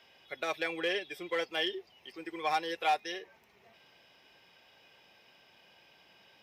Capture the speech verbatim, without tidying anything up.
खड्डा असल्यामुळे दिसून पडत नाही, इकडून तिकडून वाहने येत राहते।